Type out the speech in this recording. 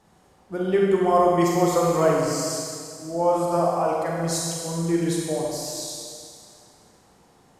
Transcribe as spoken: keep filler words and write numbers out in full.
We'll live tomorrow before sunrise, was the alchemist's only response.